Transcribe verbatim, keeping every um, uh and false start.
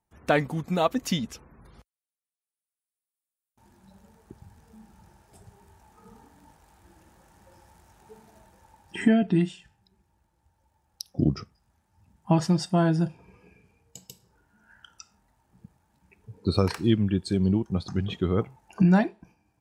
Dann guten Appetit! Ich höre dich. Gut. Ausnahmsweise. Das heißt, eben die zehn Minuten hast du mich nicht gehört? Nein.